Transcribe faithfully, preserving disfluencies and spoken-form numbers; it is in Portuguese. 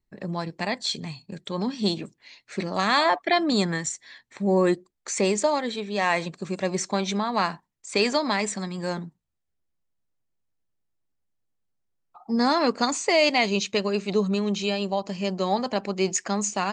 Eu moro em Paraty, né, eu tô no Rio. Fui lá pra Minas. Foi seis horas de viagem, porque eu fui pra Visconde de Mauá. Seis ou mais, se eu não me engano. Não, eu cansei, né? A gente pegou e dormiu um dia em Volta Redonda pra poder descansar.